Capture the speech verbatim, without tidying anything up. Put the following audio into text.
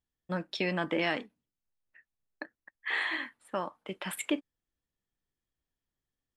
の急な出会い。そう。で、助け